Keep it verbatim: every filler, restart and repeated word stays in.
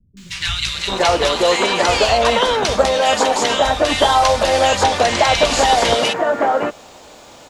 九九九心跳嘴，为了不哭大声笑，为了不分大声吹，小小的